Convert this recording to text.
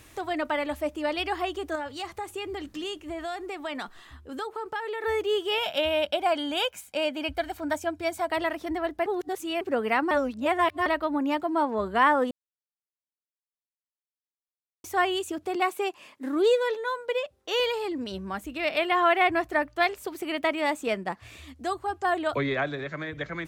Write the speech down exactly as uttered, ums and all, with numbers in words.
Bueno, para los festivaleros ahí que todavía está haciendo el clic de dónde, bueno, don Juan Pablo Rodríguez eh, era el ex eh, director de Fundación Piensa acá en la región de Valparaíso, sigue el programa Duñeda a la comunidad como abogado. Y eso ahí, si usted le hace ruido el nombre, él es el mismo. Así que él es ahora nuestro actual subsecretario de Hacienda. Don Juan Pablo. Oye, Ale, déjame, déjame